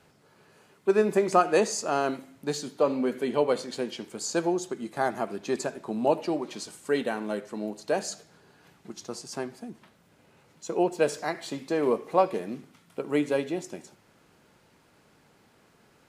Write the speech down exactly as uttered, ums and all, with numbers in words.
Within things like this, um, this is done with the whole-based extension for civils, but you can have the geotechnical module, which is a free download from Autodesk, which does the same thing. So Autodesk actually do a plugin that reads A G S data.